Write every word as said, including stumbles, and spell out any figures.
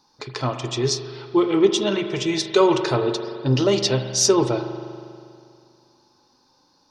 cartridges were originally produced gold-colored and later silver.